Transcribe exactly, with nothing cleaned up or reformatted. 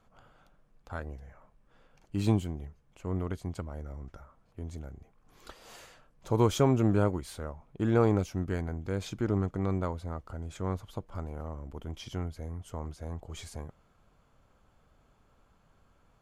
다행이네요. 이진주님, 좋은 노래 진짜 많이 나온다. 윤진아님, 저도 시험 준비하고 있어요. 일 년이나 준비했는데 십 일 후면 끝난다고 생각하니 시원섭섭하네요. 모든 취준생, 수험생, 고시생